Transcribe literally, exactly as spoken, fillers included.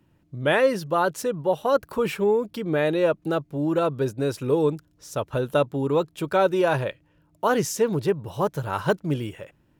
मैं इस बात से बहुत खुश हूँ कि मैंने अपना पूरा बिज़नेस लोन सफलतापूर्वक चुका दिया है और इससे मुझे बहुत राहत मिली है।